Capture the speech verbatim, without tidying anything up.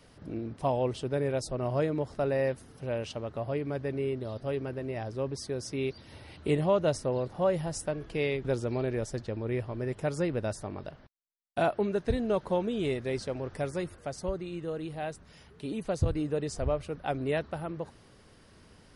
فعال شدن رسانه‌های مختلف، شبکه‌های مدنی، نهادهای مدنی، احزاب سیاسی، اینها دستاوردهایی هستند که در زمان ریاست جمهوری حامد کرزی به دست آمده. عمدترین ناکامی رئیس جمهور کرزی فساد اداری هست که این فساد اداری سبب شد امنیت به هم بخورد.